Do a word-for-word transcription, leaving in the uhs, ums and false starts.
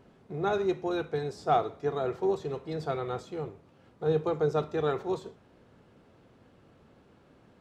Nadie puede pensar Tierra del Fuego si no piensa la nación. Nadie puede pensar Tierra del Fuego si...